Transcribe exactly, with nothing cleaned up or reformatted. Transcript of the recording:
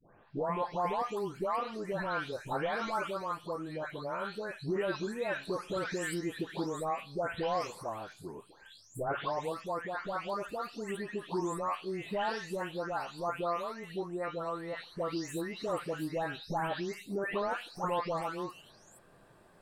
ومقامات إصدار می‌دهند اگر مردمان کاری نکنند جلوگیری از گسترش ویروس کرونا دشوار خواهد بود. در کابل پایتخت افغانستان که ویروس کرونا این شهر جنگ‌زده و دارای بنیادهای اقتصادی ضعیف را شدیداً تهدید می‌کند، اما تا هنوز